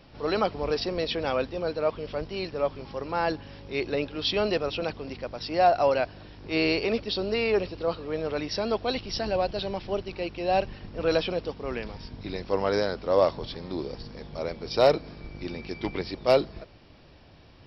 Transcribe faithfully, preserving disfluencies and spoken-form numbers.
Problemas como recién mencionaba, el tema del trabajo infantil, trabajo informal, eh, la inclusión de personas con discapacidad. Ahora, eh, en este sondeo, en este trabajo que vienen realizando, ¿cuál es quizás la batalla más fuerte que hay que dar en relación a estos problemas? Y la informalidad en el trabajo, sin dudas. Eh, para empezar, y la inquietud principal,